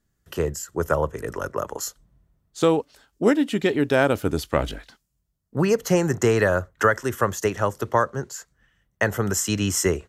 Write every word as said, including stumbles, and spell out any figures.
kids with elevated lead levels. So where did you get your data for this project? We obtained the data directly from state health departments and from the C D C.